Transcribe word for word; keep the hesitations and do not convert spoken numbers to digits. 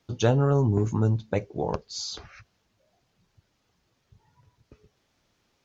A general movement backwards.